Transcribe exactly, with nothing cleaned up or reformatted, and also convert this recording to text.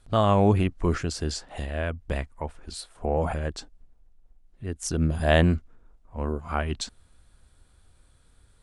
Now he pushes his hair back off his forehead. It's a man, all right.